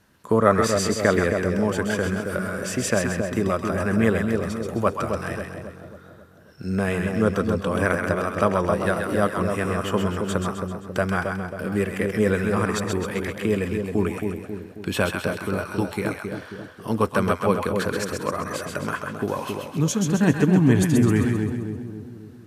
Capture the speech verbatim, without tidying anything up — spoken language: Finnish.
Koranissa sikäli, että Mooseksen sisäinen tila tai hänen mielentilansa kuvataan näin, näin myötätuntoa herättävällä tavalla, ja Jaakon hienona somennuksena tämä virke mieleni ahdistuu eikä kieleni kulje pysäyttää kyllä lukija. Onko tämä poikkeuksellista Koranissa tämä kuvaus? No se on näin, että mun mielestä juuri